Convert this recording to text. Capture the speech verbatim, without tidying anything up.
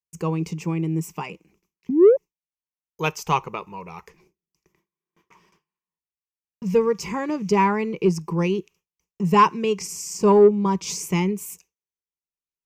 going to join in this fight. Let's talk about MODOK. The return of Darren is great. That makes so much sense.